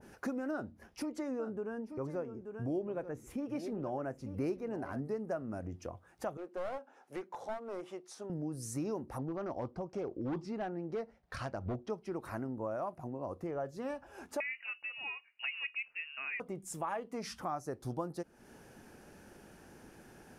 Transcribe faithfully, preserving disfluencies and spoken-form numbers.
그러면은 출제위원들은 여기서 모음을 갖다 세 개씩 넣어놨지 네 개는 안 된단 말이죠. 자, 그럴 때 wir kommen hier zum Museum. 박물관은 어떻게 오지라는 게 가다. 목적지로 가는 거예요. 박물관 어떻게 가지? 자, die zweite Straße 두 번째.